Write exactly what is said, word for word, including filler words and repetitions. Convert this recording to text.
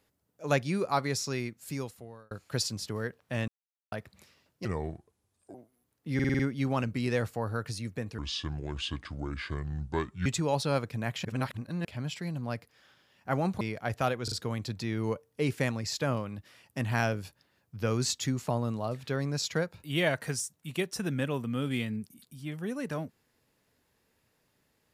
like you obviously feel for Kristen Stewart, and like, you, you know, you you, you want to be there for her because you've been through a similar situation, but you, you two also have a connection and a chemistry. And I'm like, at one point, I thought it was just going to do A Family Stone and have those two fall in love during this trip. Yeah, because you get to the middle of the movie and you really don't